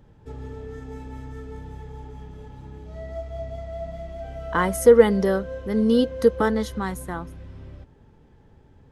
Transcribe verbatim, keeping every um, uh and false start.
I surrender the need to punish myself.